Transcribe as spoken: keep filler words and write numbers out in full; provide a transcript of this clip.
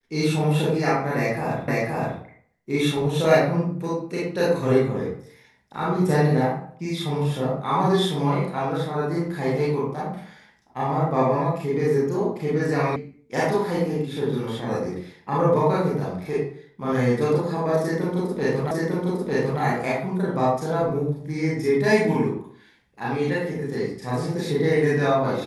এই সমস্যা কি আপনার একার একার এই সমস্যা এখন প্রত্যেকটা ঘরে ঘরে। আমি জানি না কি সমস্যা। আমাদের সময় আমরা সারাদিন খাই খাই করতাম। আমার বাবা মা খেপে যেত, খেপে যে আমি এত খাই খাই কিসের জন্য সারাদিন। আমরা বকা খেতাম, খে- মানে যত খাবার চেতন তত পেত না, চেতন তত পেত না। আর এখনকার বাচ্চারা মুখ দিয়ে যেটাই বলুক, আমি এটা খেতে চাই, সাথে সাথে সেটাই এনে দেওয়া হয়।